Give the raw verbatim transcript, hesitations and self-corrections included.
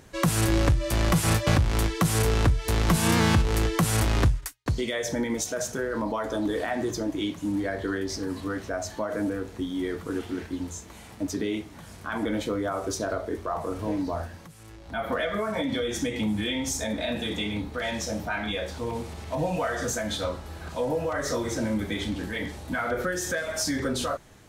Hey guys, my name is Lester. I'm a bartender and the twenty eighteen Diageo Racer World Class Bartender of the Year for the Philippines. And today, I'm gonna show you how to set up a proper home bar. Now, for everyone who enjoys making drinks and entertaining friends and family at home, a home bar is essential. A home bar is always an invitation to drink. Now, the first step to construct